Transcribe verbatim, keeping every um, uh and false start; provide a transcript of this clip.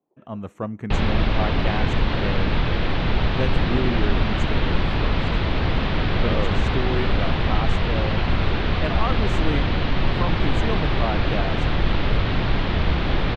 on the From Concealment podcast, and that's really where it needs to go first. But it's a story about Costco, and obviously, From Concealment podcast